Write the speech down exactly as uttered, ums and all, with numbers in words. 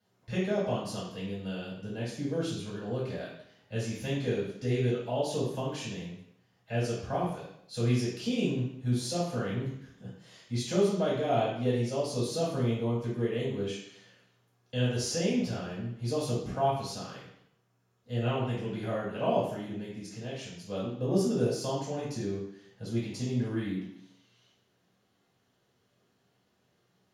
pick up on something in the, the next few verses we're going to look at as you think of David also functioning as a prophet. So he's a king who's suffering. He's chosen by God, yet he's also suffering and going through great anguish. And at the same time, he's also prophesying. And I don't think it'll be hard at all for you to make these connections. But, but listen to this, Psalm twenty-two, as we continue to read.